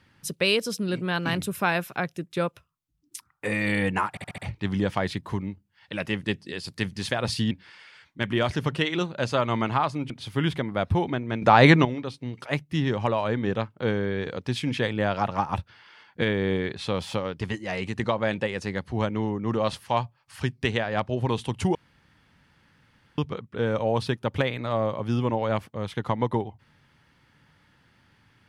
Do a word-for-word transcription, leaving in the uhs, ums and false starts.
tilbage til sådan lidt mere nine to five-agtigt job? Øh, nej, det vil jeg faktisk ikke kunne. Eller det, det, altså, det, det er svært at sige. Man bliver også lidt forkælet. Altså, når man har sådan... Selvfølgelig skal man være på, men, men der er ikke nogen, der sådan rigtig holder øje med dig. Øh, og det synes jeg egentlig er ret rart. Øh, så, så det ved jeg ikke. Det kan godt være en dag, jeg tænker, puha, nu, nu er det også for frit det her. Jeg har brug for noget struktur. Øh, oversigt og plan, og, og vide, hvornår jeg skal komme og gå.